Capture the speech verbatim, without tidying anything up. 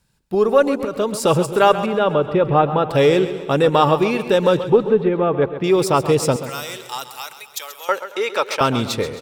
પૂર્વની પ્રથમ સહસ્ત્રાબ્દિના મધ્ય ભાગમાં થયેલ અને મહાવીર તેમજ બુદ્ધ જેવા વ્યક્તિઓ સાથે સંકળાયેલ આ ધાર્મિક ચળવળ એ કક્ષાની છે.